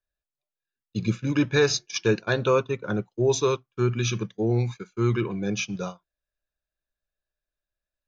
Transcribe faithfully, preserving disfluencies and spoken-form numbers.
Die Geflügelpest stellt eindeutig eine große tödliche Bedrohung für Vögel und Menschen dar.